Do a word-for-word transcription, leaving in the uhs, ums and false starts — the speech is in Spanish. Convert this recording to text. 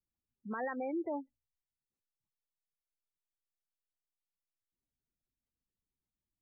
malamente.